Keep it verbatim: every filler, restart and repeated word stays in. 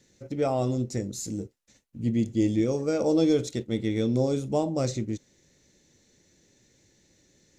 bir anın temsili gibi geliyor ve ona göre tüketmek gerekiyor. Noise bambaşka bir